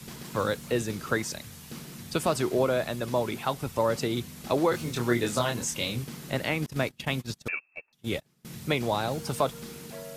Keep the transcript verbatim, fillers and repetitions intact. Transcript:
for it is increasing. Tufatu Order and the Māori Health Authority are working to redesign the scheme and aim to make changes to it next year. Meanwhile, Tufatu